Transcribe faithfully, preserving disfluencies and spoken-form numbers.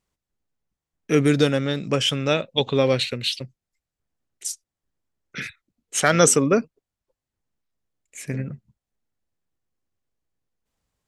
Öbür dönemin başında okula başlamıştım. Sen nasıldı? Senin